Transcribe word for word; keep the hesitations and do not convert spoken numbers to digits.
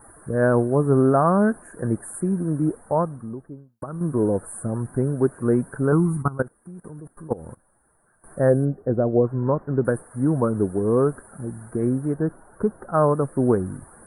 There was a large and exceedingly odd-looking bundle of something which lay close by my feet on the floor, and as I was not in the best humor in the world, I gave it a kick out of the way.